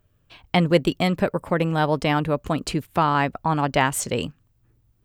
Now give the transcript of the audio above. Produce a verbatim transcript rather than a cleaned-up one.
and with the input recording level down to a zero point two five on Audacity.